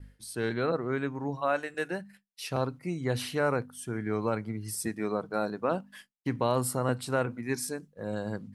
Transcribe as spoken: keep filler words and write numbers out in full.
söylüyorlar. Öyle bir ruh halinde de şarkıyı yaşayarak söylüyorlar gibi hissediyorlar galiba. Ki bazı sanatçılar bilirsin